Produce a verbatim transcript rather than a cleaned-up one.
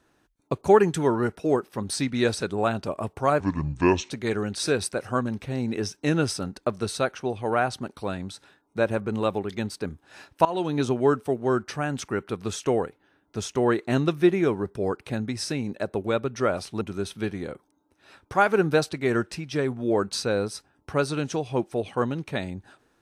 According to a report from C B S Atlanta, a private investigator insists that Herman Cain is innocent of the sexual harassment claims that have been leveled against him. Following is a word-for-word transcript of the story. The story and the video report can be seen at the web address linked to this video. Private investigator T J Ward says presidential hopeful Herman Cain